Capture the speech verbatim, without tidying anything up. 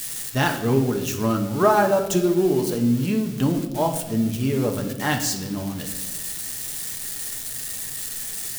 That road is run right up to the rules, and you don't often hear of an accident on it.